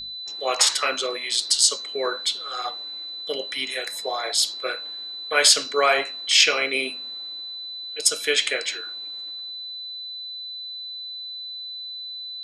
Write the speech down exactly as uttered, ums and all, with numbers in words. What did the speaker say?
lots of times I'll use it to support um, little beadhead flies, but nice and bright, shiny. It's a fish catcher.